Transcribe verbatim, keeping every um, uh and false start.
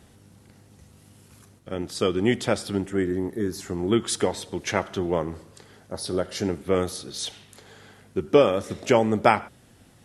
And so the New Testament reading is from Luke's Gospel, chapter one, a selection of verses. The birth of John the Baptist.